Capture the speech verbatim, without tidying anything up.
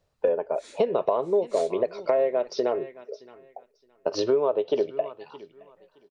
でなんか変な万能感をみんな抱えがちなんですよ。自分はできるみたいな。